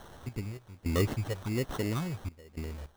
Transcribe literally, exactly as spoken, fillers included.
Motions of the lips alive, baby.